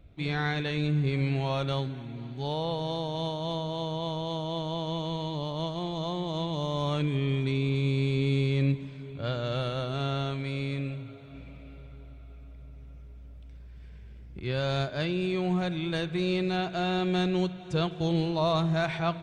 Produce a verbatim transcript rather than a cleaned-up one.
عليهم ولا الضالين آمين. يا أيها الذين آمنوا اتقوا الله حق